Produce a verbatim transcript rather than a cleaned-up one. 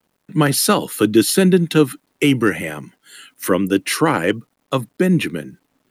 myself a descendant of Abraham, from the tribe of Benjamin.